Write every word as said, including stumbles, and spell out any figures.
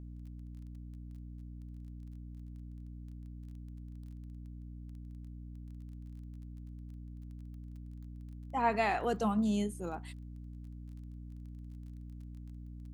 大概我懂你意思了。